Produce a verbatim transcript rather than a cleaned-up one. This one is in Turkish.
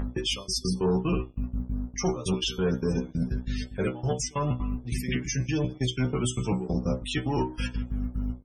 şanssızlığı oldu. Çok az başarı elde edildi. Yani Mahomes şu an ligdeki üçüncü yıllık geçmeye profesyonel futbolda ki bu